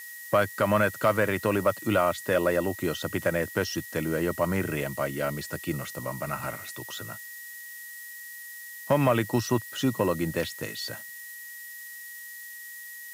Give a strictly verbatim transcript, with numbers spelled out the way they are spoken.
Vaikka monet kaverit olivat yläasteella ja lukiossa pitäneet pössyttelyä jopa mirrien paijaamista kiinnostavampana harrastuksena. Homma oli kussut psykologin testeissä.